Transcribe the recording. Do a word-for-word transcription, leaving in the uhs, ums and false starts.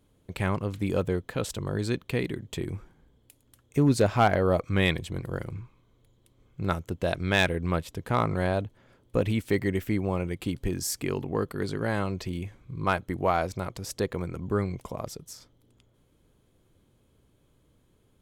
account of the other customers it catered to. It was a higher-up management room. Not that that mattered much to Conrad, but he figured if he wanted to keep his skilled workers around, he might be wise not to stick them in the broom closets.